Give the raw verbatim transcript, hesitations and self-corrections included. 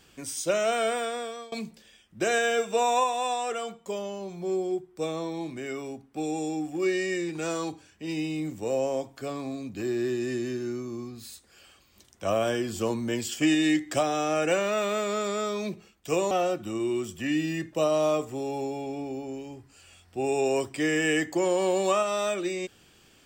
Devoram como pão meu povo e não invocam Deus. Tais homens ficarão tomados de pavor, porque com a língua